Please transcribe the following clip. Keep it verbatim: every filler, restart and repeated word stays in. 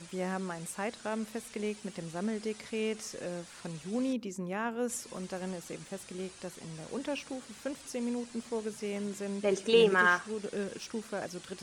Wir haben einen Zeitrahmen festgelegt mit dem Sammeldekret von Juni diesen Jahres und darin ist eben festgelegt, dass in der Unterstufe fünfzehn Minuten vorgesehen sind, Del in der Mittelstufe, also drittes